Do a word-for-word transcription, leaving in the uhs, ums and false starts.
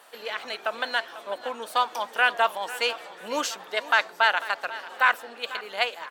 اللي احنا يطمنا ونقول نو سوم اون تران دافونسي، مش بدقائق كبار، خاطر تعرفوا مليح اللي الهيئه